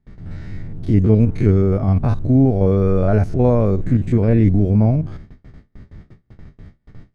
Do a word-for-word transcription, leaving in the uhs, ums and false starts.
qui est donc euh, un parcours euh, à la fois culturel et gourmand.